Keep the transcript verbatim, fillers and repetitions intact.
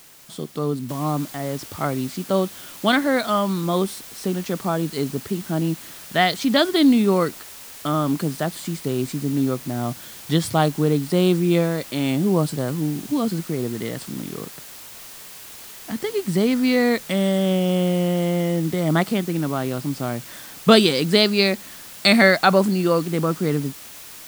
also throws bomb ass parties. She throws one of her um most signature parties is the Pink Honey. That she does it in New York, um, because that's where she stays. She's in New York now, just like with Xavier and who else is that? Who who else is creative today? That's from New York. I think Xavier and damn, I can't think of nobody else. I'm sorry, but yeah, Xavier and her are both in New York. They both creative